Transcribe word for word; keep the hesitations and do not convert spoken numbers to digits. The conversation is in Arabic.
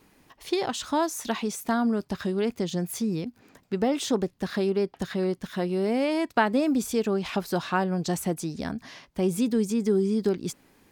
في أشخاص رح يستعملوا التخيلات الجنسية، ببلشوا بالتخيلات تخيلات تخيلات بعدين بيصيروا يحفظوا حالهم جسدياً تيزيدوا يزيدوا يزيدوا الاستمتاع